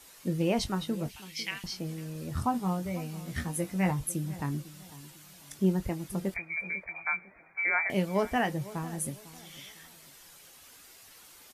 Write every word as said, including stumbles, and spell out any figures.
ויש משהו בפרשה שיכול מאוד לחזק ולהעצים אותנו. אם אתם רוצות את ערות על הדבר הזה.